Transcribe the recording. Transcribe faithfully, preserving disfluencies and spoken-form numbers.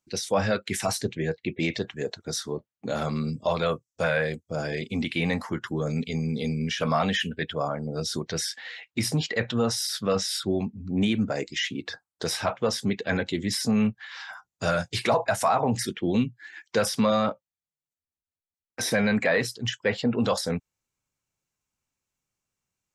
dass vorher gefastet wird, gebetet wird oder so. Ähm, oder bei, bei indigenen Kulturen, in, in schamanischen Ritualen oder so. Das ist nicht etwas, was so nebenbei geschieht. Das hat was mit einer gewissen, äh, ich glaube, Erfahrung zu tun, dass man seinen Geist entsprechend und auch seinen